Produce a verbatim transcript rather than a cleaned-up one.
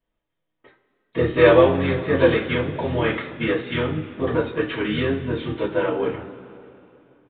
Deseaba unirse a la Legión como expiación por las fechorías de su tatarabuelo.